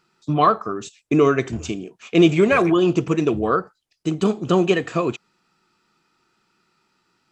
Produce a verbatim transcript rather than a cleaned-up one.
markers in order to continue. And if you're not willing to put in the work, then don't don't get a coach.